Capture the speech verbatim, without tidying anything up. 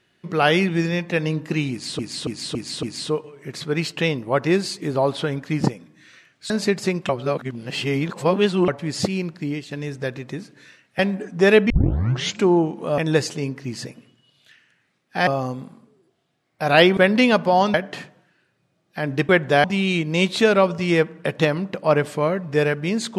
implies within it an increase. So, so, so, so, so it's very strange. What is, is also increasing. Since it's in what we see in creation is that it is, and there have been to uh, endlessly increasing. And um, arrive depending upon that, and depend that the nature of the attempt or effort, there have been schools